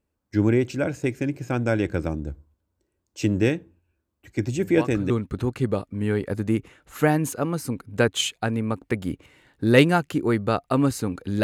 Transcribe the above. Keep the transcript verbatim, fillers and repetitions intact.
Cumhuriyetçiler seksen iki sandalye kazandı. Çin'de tüketici fiyat endeksi ꯋꯥꯈꯜꯂꯣꯟ ꯄꯨꯊꯣꯛꯈꯤꯕ ꯃꯤꯑꯣꯏ ꯑꯗꯨꯗꯤ ꯐ꯭ꯔꯥꯟꯁ ꯑꯃꯁꯨꯡ ꯗꯆ ꯑꯅꯤꯃꯛꯇꯒꯤ ꯂꯩꯉꯥꯛꯀꯤ ꯑꯣꯏꯕ ꯑꯃꯁꯨꯡ